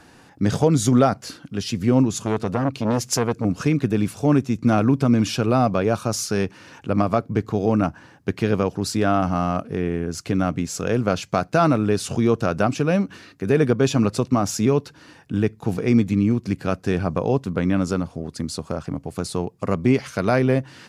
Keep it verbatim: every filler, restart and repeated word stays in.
מכון זולת לשוויון וזכויות אדם כינס צוות מומחים כדי לבחון את התנהלות הממשלה ביחס למאבק בקורונה בקרב האוכלוסייה הזקנה בישראל והשפעתן על זכויות האדם שלהם, כדי לגבש המלצות מעשיות לקובעי מדיניות לקראת הבאות. ובעניין הזה אנחנו רוצים לשוחח עם הפרופסור רביע חלילה,